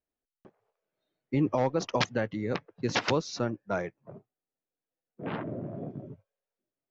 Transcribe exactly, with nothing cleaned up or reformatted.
In August of that year, his first son died.